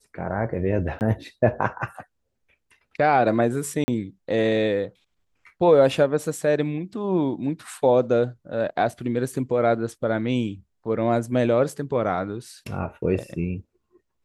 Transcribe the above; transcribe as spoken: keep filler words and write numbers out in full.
Caraca, é verdade. Cara, mas assim, é... pô, eu achava essa série muito, muito foda. É, As primeiras temporadas, para mim, foram as melhores temporadas. Ah, foi sim.